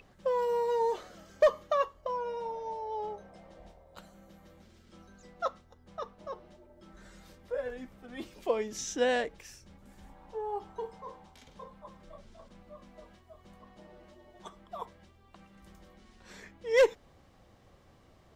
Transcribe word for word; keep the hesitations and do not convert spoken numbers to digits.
thirty-three point six. Yeah.